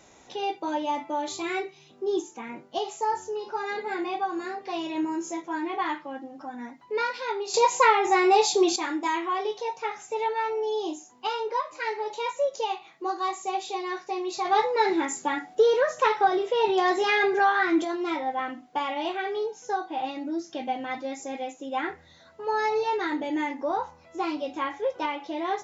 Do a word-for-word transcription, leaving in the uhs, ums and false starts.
که باید باشند نیستند. احساس میکنم همه با من غیر منصفانه برخورد میکنند. من همیشه سرزنش میشم در حالی که تقصیر من نیست. انگار تنها کسی که مقصر شناخته میشود من هستم. دیروز تکالیف ریاضیم را انجام ندادم. برای همین صبح امروز که به مدرسه رسیدم معلمم به من گفت زنگ تفریح در کلاس